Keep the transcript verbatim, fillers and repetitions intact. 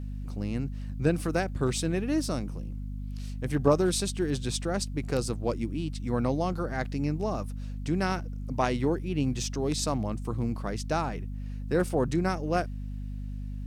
clean, then for that person it is unclean. If your brother or sister is distressed because of what you eat, you are no longer acting in love. Do not, by your eating, destroy someone for whom Christ died. Therefore, do not let